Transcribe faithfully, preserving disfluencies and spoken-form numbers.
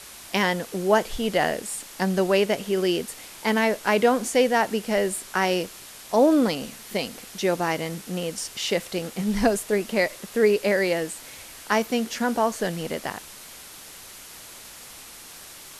and what he does and the way that he leads. And I, I don't say that because I only think Joe Biden needs shifting in those three car- three areas. I think Trump also needed that.